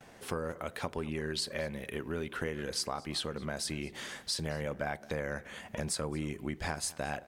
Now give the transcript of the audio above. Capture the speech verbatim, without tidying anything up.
for a couple years, and it really created a sloppy, sort of messy scenario back there. And so we, we passed that